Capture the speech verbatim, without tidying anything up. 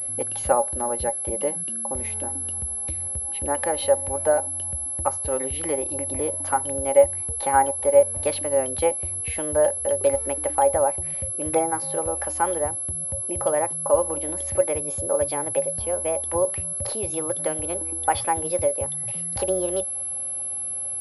etkisi altına alacak diye de konuştu. Şimdi arkadaşlar burada astrolojiyle ilgili tahminlere, kehanetlere geçmeden önce şunu da belirtmekte fayda var. Ünlülerin astroloğu Cassandra ilk olarak Kova burcunun sıfır derecesinde olacağını belirtiyor ve bu iki yüz yıllık döngünün başlangıcıdır diyor. iki bin yirmi